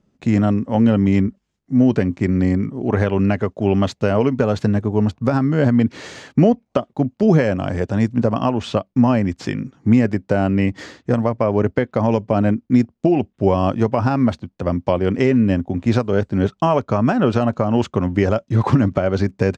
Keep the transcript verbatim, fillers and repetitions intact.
Kiinan ongelmiin muutenkin niin urheilun näkökulmasta ja olympialaisten näkökulmasta vähän myöhemmin. Mutta kun puheenaiheita, niitä mitä mä alussa mainitsin, mietitään, niin Jan Vapaavuori, Pekka Holopainen, niitä pulppuaa jopa hämmästyttävän paljon ennen kuin kisat on ehtinyt edes alkaa. Mä en olisi ainakaan uskonut vielä jokunen päivä sitten, että